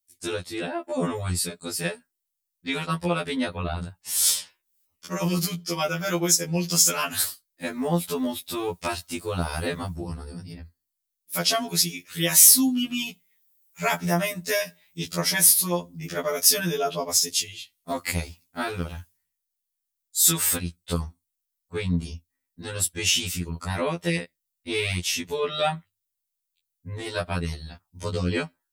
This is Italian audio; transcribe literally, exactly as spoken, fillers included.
Se lo gira, è buono questo, è così. Ricorda un po' la pigna colada. Provo tutto, ma davvero questo è molto strano. È molto molto particolare, ma buono, devo dire. Facciamo così, riassumimi rapidamente il processo di preparazione della tua pasta e ceci. Ok, allora. Soffritto, quindi nello specifico carote e cipolla nella padella, un po' d'olio,